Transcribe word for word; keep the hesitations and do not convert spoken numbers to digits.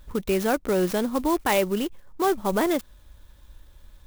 ফুটেজৰ প্ৰয়োজন হ'বও পাৰে বুলি মই ভবা নাছিলোঁ।